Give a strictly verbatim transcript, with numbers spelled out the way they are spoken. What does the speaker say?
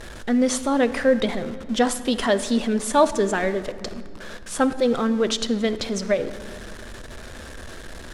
And this thought occurred to him just because he himself desired a victim, something on which to vent his rage.